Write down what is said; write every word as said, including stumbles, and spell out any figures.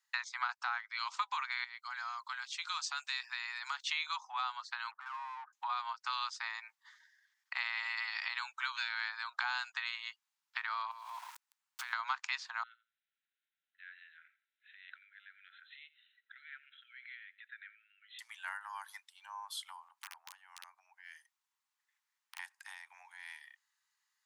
encima está activo. Fue porque con, lo, con los chicos, antes de, de más chicos, jugábamos en un club, jugábamos todos en, eh, en un club de, de un country, pero, pero más que eso, ¿no? Ya, ya, ya. Sí, como que algunos así, creo que es un hobby que, que tenemos muy similar los argentinos, los, los paraguayos, ¿verdad? Como que, este, como que